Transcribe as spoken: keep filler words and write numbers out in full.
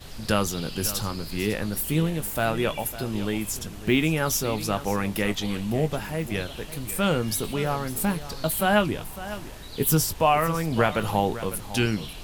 doesn't at this time of year, and the feeling of failure often leads to beating ourselves up or engaging in more behaviour that confirms that we are in fact a failure. It's a spiralling rabbit hole of doom.